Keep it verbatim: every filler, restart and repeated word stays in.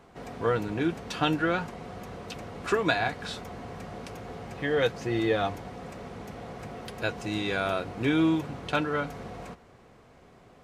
We're in the new Tundra Crewmax here at the uh, at the uh, new Tundra